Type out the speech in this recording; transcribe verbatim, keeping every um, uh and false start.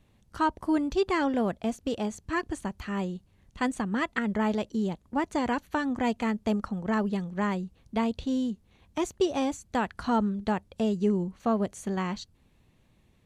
ขอบคุณที่ดาวน์โหลด เอส บี เอส ภาคภาษาไทยท่านสามารถอ่านรายละเอียดว่าจะรับฟังรายการเต็มของเราอย่างไรได้ที่ เอส บี เอส ดอท คอม ดอท เอ ยู ฟอร์วาร์ด สแลช